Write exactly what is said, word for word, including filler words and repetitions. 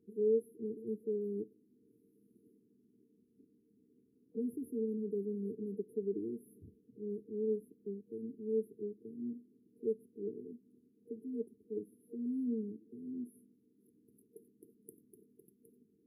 This makes me feel like this is someone who doesn't make negativities. They're always open, always open to explore, to go to place so many things.